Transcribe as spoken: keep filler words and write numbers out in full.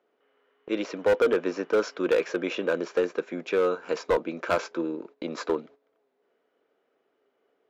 It is important that visitors to the exhibition understand the future has not been cast to in stone.